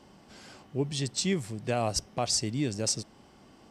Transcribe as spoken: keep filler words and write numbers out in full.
O objetivo das parcerias, dessas